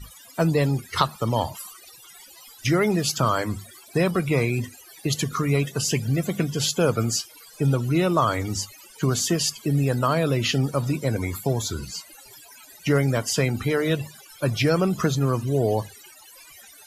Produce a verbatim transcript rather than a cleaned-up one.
and then cut them off. During this time, their brigade is to create a significant disturbance in the rear lines to assist in the annihilation of the enemy forces. During that same period, a German prisoner of war